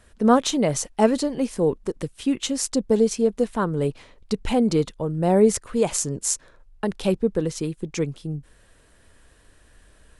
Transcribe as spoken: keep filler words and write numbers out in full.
The Marchioness evidently thought that the future stability of the family depended on Mary's quiescence and capability for drinking.